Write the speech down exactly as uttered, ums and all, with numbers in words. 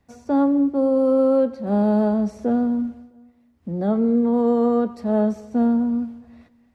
Sambuddhassa, Namo Tassa,